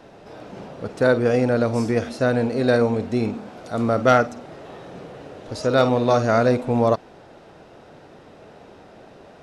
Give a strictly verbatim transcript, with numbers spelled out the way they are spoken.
والتابعين لهم بإحسان إلى يوم الدين. أما بعد، فسلام الله عليكم ورحمة الله.